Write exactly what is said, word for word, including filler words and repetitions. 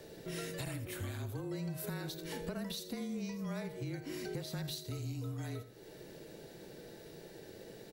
And I'm traveling fast, but I'm staying right here. Yes, I'm staying right